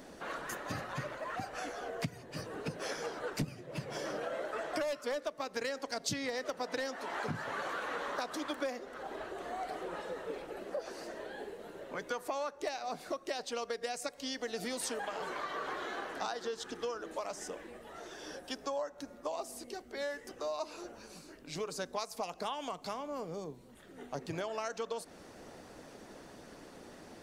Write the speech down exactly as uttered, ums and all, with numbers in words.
Crente, entra pra dentro com a tia, entra pra dentro. Tá tudo bem. Ou então falou, ficou quieto, ele obedece aqui, ele viu, seu irmão. Ai, gente, que dor no coração. Que dor, que nossa, que aperto, dor. Juro, você quase fala, calma, calma. Aqui não é um lar de odor.